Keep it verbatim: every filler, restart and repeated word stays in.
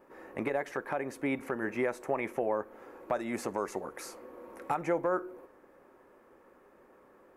and get extra cutting speed from your G S twenty-four by the use of VersaWorks. I'm Joe Burt.